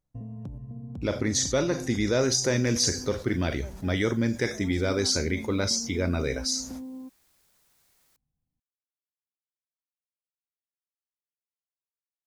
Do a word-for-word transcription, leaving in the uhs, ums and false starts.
La principal actividad está en el sector primario, mayormente actividades agrícolas y ganaderas.